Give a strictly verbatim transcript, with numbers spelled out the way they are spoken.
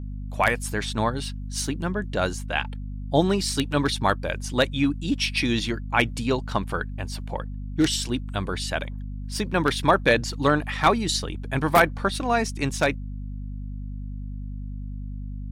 quiets their snores, Sleep Number does that. Only Sleep Number smart beds let you each choose your ideal comfort and support, your Sleep Number setting. Sleep Number smart beds learn how you sleep and provide personalized insight